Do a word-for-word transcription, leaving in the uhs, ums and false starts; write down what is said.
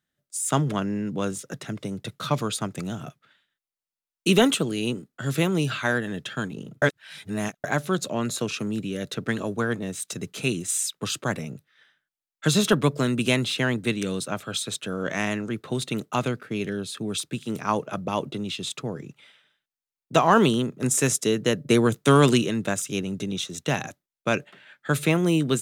Someone was attempting to cover something up. Eventually, her family hired an attorney, and that efforts on social media to bring awareness to the case were spreading. Her sister Brooklyn began sharing videos of her sister and reposting other creators who were speaking out about Denisha's story. The army insisted that they were thoroughly investigating Denisha's death, but her family was